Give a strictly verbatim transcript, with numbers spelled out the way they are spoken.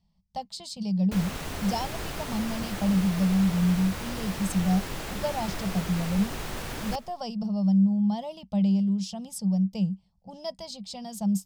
ತಕ್ಷಶಿಲೆಗಳು ಜಾಗತಿಕ ಮನ್ನಣೆ ಪಡೆದಿದ್ದವು ಎಂದು ಉಲ್ಲೇಖಿಸಿದ ಉಪರಾಷ್ಟ್ರಪತಿಯವರು, ಗತವೈಭವವನ್ನು ಮರಳಿ ಪಡೆಯಲು ಶ್ರಮಿಸುವಂತೆ ಉನ್ನತ ಶಿಕ್ಷಣ ಸಂಸ್ಥೆ